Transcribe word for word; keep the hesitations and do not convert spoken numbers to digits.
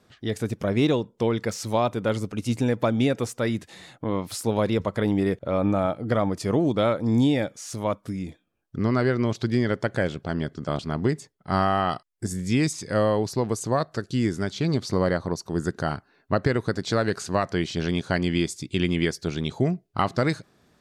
Я, кстати, проверил, только сваты, даже запретительная помета стоит в словаре, по крайней мере, на грамоте точка ру, да, не сваты. Ну, наверное, у штудинера такая же помета должна быть. А здесь у слова «сват» такие значения в словарях русского языка. Во-первых, это человек, сватающий жениха невесте или невесту жениху. А во-вторых,